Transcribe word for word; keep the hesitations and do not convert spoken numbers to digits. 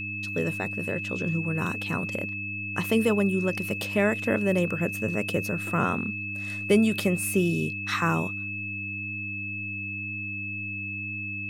the fact that there are children who were not counted. I think that when you look at the character of the neighborhoods that the kids are from, then you can see how